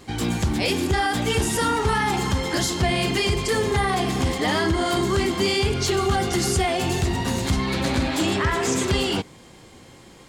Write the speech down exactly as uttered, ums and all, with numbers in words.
If not, it's alright, 'cause baby tonight l'amour will teach you what to say. He asked me.